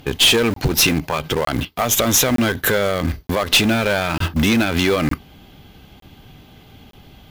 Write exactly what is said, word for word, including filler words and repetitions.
de cel puțin patru ani. Asta înseamnă că vaccinarea din avion